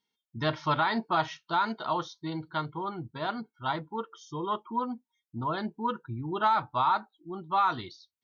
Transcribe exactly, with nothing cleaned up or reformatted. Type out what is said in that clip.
Der Verein bestand aus den Kantonen Bern, Freiburg, Solothurn, Neuenburg, Jura, Waadt und Wallis.